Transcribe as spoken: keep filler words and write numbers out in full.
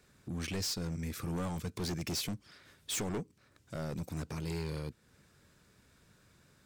où je laisse mes followers en fait poser des questions sur l'eau. Euh, donc on a parlé euh,